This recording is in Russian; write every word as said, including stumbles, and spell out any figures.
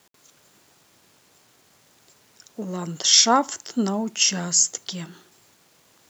ландшафт на участке